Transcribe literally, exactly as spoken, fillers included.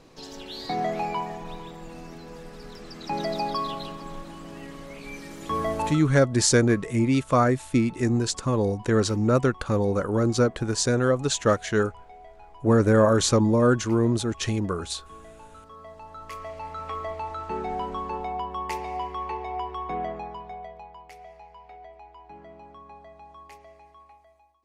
After you have descended eighty-five feet in this tunnel, there is another tunnel that runs up to the center of the structure where there are some large rooms or chambers.